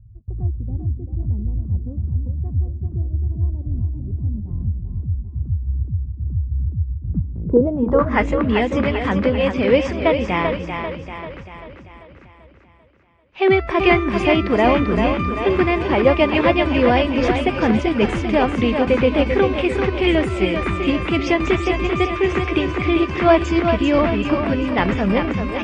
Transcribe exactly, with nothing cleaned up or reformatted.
호박 기다림 끝에 만난 가족, 복잡한 풍경에 차마 말을 잊지 못한다. 보는 이도 가슴 미어지는 감동의 재회 순간이다. 해외 파견 무사히 돌아온 분의 흥분한 반려견의 환영리와 잉리십 세컨즈 넥스트 업 리도데데데 크롬캐스트 켈로스 딥 캡션 칠 세팅즈 풀스크린 클릭 투어즈 비디오 미국 군 남성은